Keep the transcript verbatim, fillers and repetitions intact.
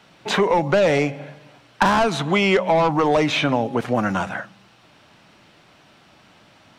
to obey as we are relational with one another.